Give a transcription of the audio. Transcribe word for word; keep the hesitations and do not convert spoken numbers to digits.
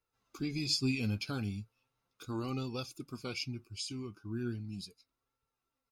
Previously an attorney, Corona left the profession to pursue a career in music.